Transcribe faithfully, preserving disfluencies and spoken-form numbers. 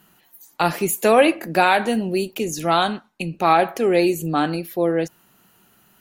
A historic garden week is run in part to raise money for restoration.